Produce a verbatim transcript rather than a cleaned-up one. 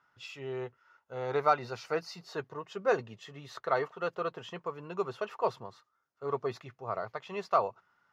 rywali ze Szwecji, Cypru czy Belgii, czyli z krajów, które teoretycznie powinny go wysłać w kosmos w europejskich pucharach. Tak się nie stało.